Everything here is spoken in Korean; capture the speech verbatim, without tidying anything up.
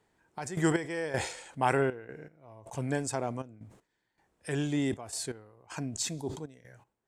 아직 요백에 말을 건넨 사람은 엘리바스 한 친구뿐이에요.